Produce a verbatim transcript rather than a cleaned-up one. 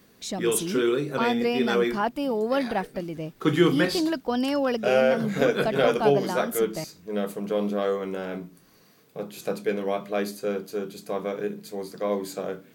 ಕ್ಷಮಿಸಿ, ಆದ್ರೆ ನನ್ ಖಾತೆ ಓವರ್ ಡ್ರಾಫ್ಟ್ ಅಲ್ಲಿದೆ. ಈ ತಿಂಗಳ ಕೊನೆ ಒಳಗೆ ನಮ್ಗೆ ದುಡ್ಡು ಕಟ್ಟೋಕ್ಕಾಗಲ್ಲ ಅನ್ಸುತ್ತೆ. I just had to be in the right place to, to just divert it towards the goal. So